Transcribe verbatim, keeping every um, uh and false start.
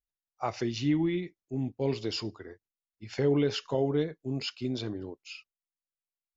Afegiu-hi un pols de sucre i feu-les coure uns quinze minuts.